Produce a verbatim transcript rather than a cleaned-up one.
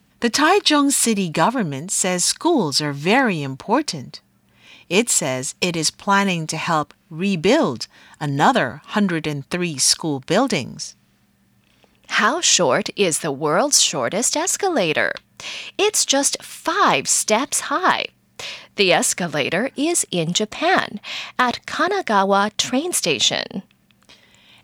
The Taichung city government says schools are very important. It says it is planning to help rebuild another one hundred three school buildings. How short is the world's shortest escalator? It's just five steps high. The escalator is in Japan, at Kanagawa train station.